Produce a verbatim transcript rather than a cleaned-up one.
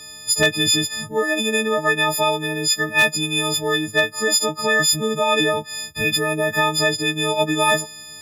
Synthesis, we're hanging into it right now. Follow minutes from at D Neos, where you get crystal clear, smooth audio. Patreon dot com slash Dave Neal, I'll be live.